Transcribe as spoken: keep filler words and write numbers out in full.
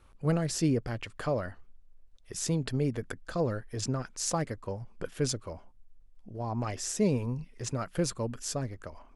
When I see a patch of color, it seemed to me that the color is not psychical but physical, while my seeing is not physical but psychical.